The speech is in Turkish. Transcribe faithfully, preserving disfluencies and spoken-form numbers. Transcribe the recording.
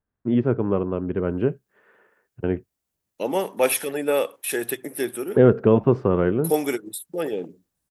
İyi takımlarından biri bence. Yani Ama başkanıyla şey teknik direktörü evet Galatasaraylı. kongre üyesi falan yani.